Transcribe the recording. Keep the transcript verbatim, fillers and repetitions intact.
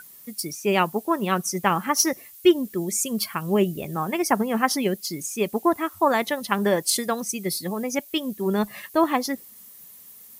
是止泻药，不过你要知道它是病毒性肠胃炎哦。那个小朋友他是有止泻，不过他后来正常的吃东西的时候，那些病毒呢都还是